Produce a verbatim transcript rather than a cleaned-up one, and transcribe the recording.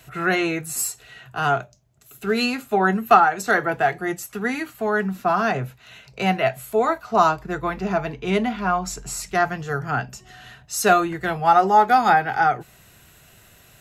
grades uh, three, four, and five. Sorry about that. Grades three, four, and five. And at four o'clock, they're going to have an in-house scavenger hunt. So you're going to want to log on. Uh,